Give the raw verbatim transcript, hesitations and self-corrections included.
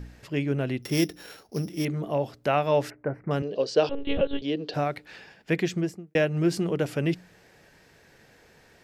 Regionalität und eben auch darauf, dass man aus Sachen, die also jeden Tag weggeschmissen werden müssen oder vernichtet